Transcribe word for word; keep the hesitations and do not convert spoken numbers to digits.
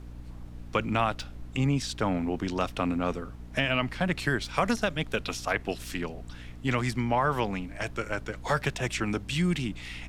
but not any stone will be left on another. And I'm kind of curious, how does that make that disciple feel? You know, he's marveling at the at the architecture and the beauty,